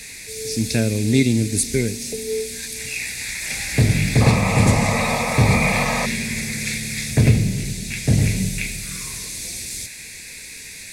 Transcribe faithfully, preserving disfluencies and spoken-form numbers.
It's entitled Meeting of the Spirits.